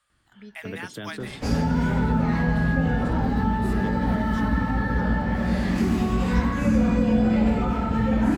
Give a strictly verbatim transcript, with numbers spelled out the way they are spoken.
Me And too. that's why they consensus?